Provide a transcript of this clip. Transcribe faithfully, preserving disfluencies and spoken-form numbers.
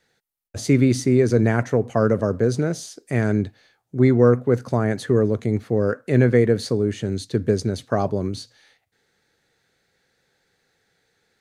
C V C is a natural part of our business, and we work with clients who are looking for innovative solutions to business problems.